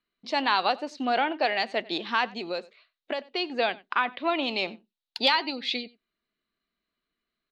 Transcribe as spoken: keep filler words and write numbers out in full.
च्या नावाचं स्मरण करण्यासाठी हा दिवस प्रत्येक जण आठवणीने या दिवशी